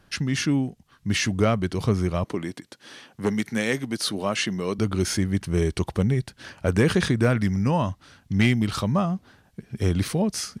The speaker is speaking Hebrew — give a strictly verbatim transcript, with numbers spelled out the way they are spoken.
יש מישהו משוגע בתוך הזירה הפוליטית, ומתנהג בצורה שהיא מאוד אגרסיבית ותוקפנית, הדרך היחידה למנוע ממלחמה לפרוץ